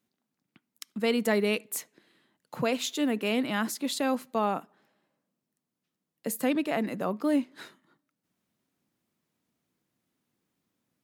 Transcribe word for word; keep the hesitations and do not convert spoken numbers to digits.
very direct question again to ask yourself, but it's time to get into the ugly.